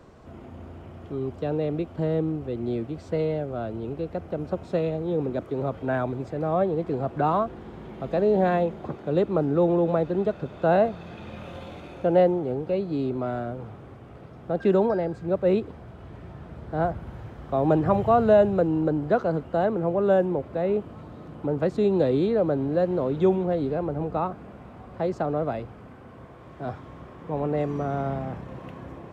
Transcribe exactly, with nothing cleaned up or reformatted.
cho anh em biết thêm về nhiều chiếc xe và những cái cách chăm sóc xe. Nếu như mình gặp trường hợp nào mình sẽ nói những cái trường hợp đó. Và cái thứ hai, clip mình luôn luôn mang tính chất thực tế, cho nên những cái gì mà nó chưa đúng anh em xin góp ý đó. Còn mình không có lên, mình mình rất là thực tế, mình không có lên một cái mình phải suy nghĩ rồi mình lên nội dung hay gì đó, mình không có. Thấy sao nói vậy à. Mong anh em uh,